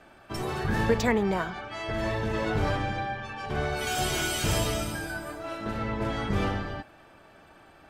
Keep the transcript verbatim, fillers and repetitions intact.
Returning now.